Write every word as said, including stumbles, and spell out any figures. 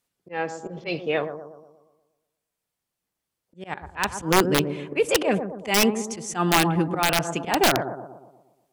Yes, thank you. Yeah, absolutely. We have to give thanks to someone who brought us together.